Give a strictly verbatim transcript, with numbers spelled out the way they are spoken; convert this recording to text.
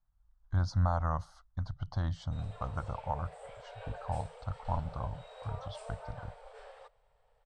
It is a matter of interpretation whether the art should be called taekwondo retrospectively.